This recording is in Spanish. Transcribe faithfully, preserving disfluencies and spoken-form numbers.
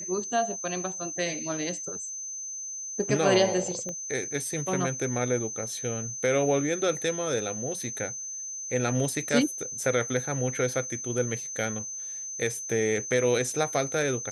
gusta, se ponen bastante molestos. ¿Tú qué podrías decir No, sobre- e- es o no? simplemente mala educación. Pero volviendo al tema de la música, en la música ¿Sí? s- se refleja mucho esa actitud del mexicano. Este, pero es la falta de educación.